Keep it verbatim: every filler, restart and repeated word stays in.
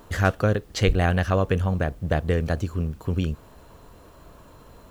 ครับก็เช็คแล้วนะครับว่าเป็นห้องแบบแบบเดิมตามที่คุณคุณผู้หญิง